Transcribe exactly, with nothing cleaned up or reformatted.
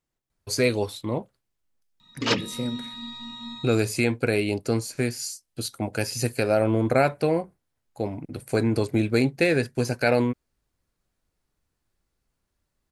los egos, ¿no? Lo de siempre. Lo de siempre. Y entonces, pues como que así se quedaron un rato, como fue en dos mil veinte. Después sacaron